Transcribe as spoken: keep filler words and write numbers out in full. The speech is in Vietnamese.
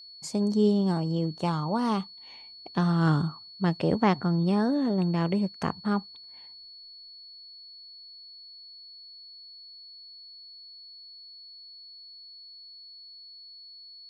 Sinh viên ngồi nhiều trò quá ha. Ờ, mà kiểu bà còn nhớ lần đầu đi thực tập không?